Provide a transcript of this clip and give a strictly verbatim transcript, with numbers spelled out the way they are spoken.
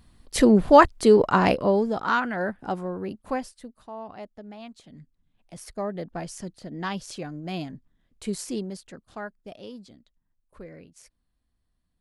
To what do I owe the honor of a request to call at the mansion, escorted by such a nice young man, to see Mister Clark, the agent?" queried